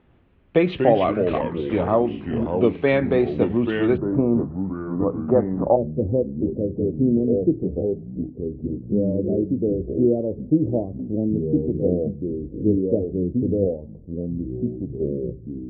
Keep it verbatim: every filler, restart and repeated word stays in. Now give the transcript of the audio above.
baseball outcomes. You know, how the fan base that roots for this team gets off the hook because their team won the Super Bowl. You know, like the Seattle Seahawks won the Super Bowl this decade.